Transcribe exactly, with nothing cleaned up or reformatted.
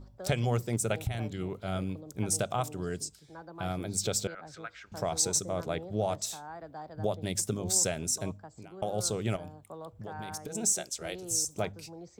ten more things that I can do um, in the step afterwards. Um, and it's just a selection process about like what what makes the most sense. And also, you know, what makes business sense, right? It's like